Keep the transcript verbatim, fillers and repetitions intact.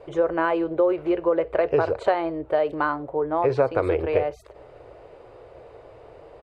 I giornali un due virgola tre per cento in manco, no? Esattamente.